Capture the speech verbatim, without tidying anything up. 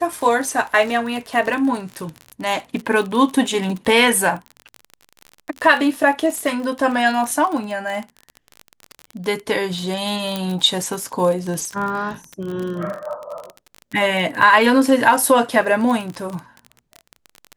muita força, aí minha unha quebra muito, né? E produto de limpeza acaba enfraquecendo também a nossa unha, né? Detergente, essas coisas. Ah, sim. É, aí eu não sei, a sua quebra muito?